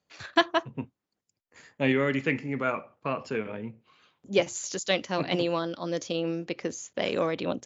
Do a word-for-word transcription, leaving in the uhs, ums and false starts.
Are you already thinking about part two, are you? Yes, just don't tell anyone on the team because they already want